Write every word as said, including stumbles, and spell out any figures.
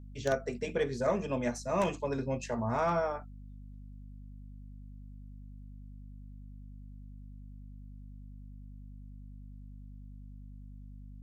Já tem, tem previsão de nomeação, de quando eles vão te chamar?